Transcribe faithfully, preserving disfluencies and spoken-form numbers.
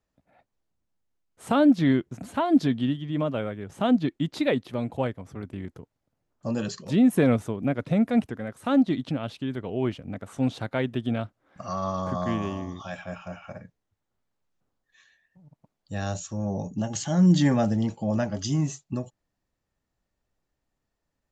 さんじゅう、さんじゅうギリギリまだだけど、さんじゅういちが一番怖いかも、それで言うと。なんでですか？人生のそう、なんか転換期とか、なんかさんじゅういちの足切りとか多いじゃん。なんかその社会的なくくりでああー、言う。はいはいはいはい。いやー、そう。なんかさんじゅうまでにこう、なんか人生の